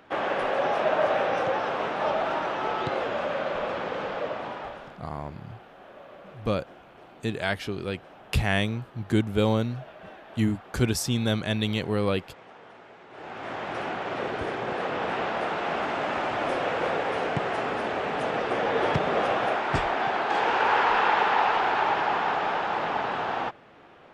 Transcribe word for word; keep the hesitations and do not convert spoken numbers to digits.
Um, but it actually, like, Kang, good villain. You could have seen them ending it where, like,